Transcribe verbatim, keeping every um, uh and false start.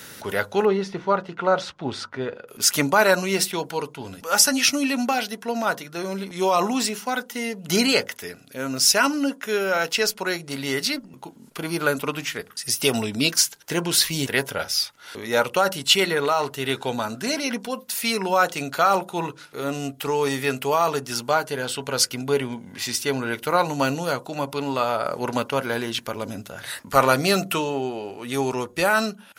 Acolo este foarte clar spus că schimbarea nu este oportună. Asta nici nu e limbaj diplomatic, dar e o aluzie foarte directă. Înseamnă că acest proiect de lege cu privire la introducerea sistemului mixt trebuie să fie retras. Iar toate celelalte recomandări ele pot fi luate în calcul într-o eventuală dezbatere asupra schimbării sistemului electoral, numai nu acum până la următoarele alegeri parlamentare. Parlamentul European